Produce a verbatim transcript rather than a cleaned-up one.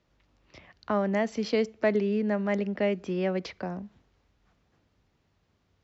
а у нас еще есть полина маленькая девочка